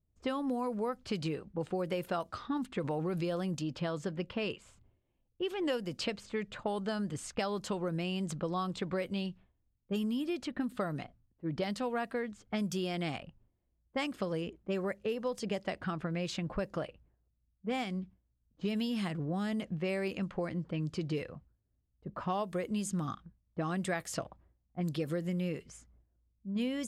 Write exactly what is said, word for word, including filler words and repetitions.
Still more work to do before they felt comfortable revealing details of the case. Even though the tipster told them the skeletal remains belonged to Brittany, they needed to confirm it through dental records and D N A. Thankfully, they were able to get that confirmation quickly. Then, Jimmy had one very important thing to do, to call Brittany's mom, Dawn Drexel, and give her the news. News